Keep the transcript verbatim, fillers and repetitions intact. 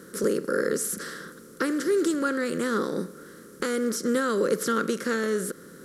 flavors. I'm drinking one right now. And no, it's not because